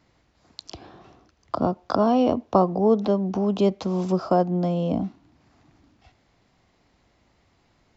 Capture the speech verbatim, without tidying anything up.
какая погода будет в выходные